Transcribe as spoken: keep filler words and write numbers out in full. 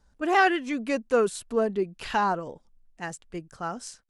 "But how did you get those splendid cattle?" asked Big Klaus.